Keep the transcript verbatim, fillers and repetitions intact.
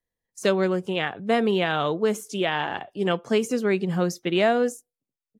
So we're looking at Vimeo, Wistia, you know, places where you can host videos.